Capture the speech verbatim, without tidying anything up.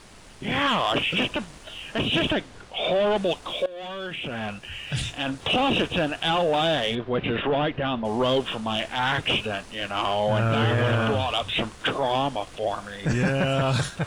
Yeah, it's just a, it's just a horrible course, and and plus it's in L A, which is right down the road from my accident, you know, and uh, that yeah. would have brought up some trauma for me. Yeah.